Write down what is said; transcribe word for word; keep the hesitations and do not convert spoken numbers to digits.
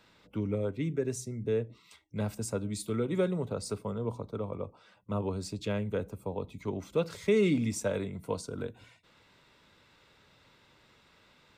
دلاری برسیم به نفت صد و بیست دلاری، ولی متاسفانه به خاطر حالا مباحث جنگ و اتفاقاتی که افتاد خیلی سر این فاصله